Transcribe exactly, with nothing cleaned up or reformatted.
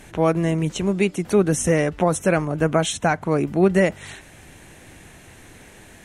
podne. Mi ćemo biti tu da se postaramo da baš takvo i bude.